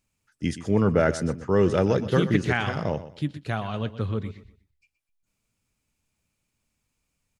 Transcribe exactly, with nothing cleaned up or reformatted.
these cornerbacks in the pros. I like Darby's the cow. Keep the cow. I like the hoodie.